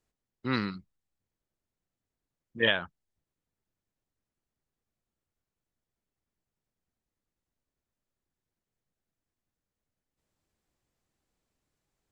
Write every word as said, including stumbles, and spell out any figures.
Hmm. Yeah.